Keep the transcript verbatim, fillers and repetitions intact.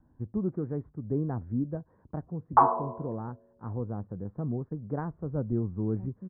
de tudo que eu já estudei na vida para conseguir controlar a rosácea dessa moça. E graças a Deus hoje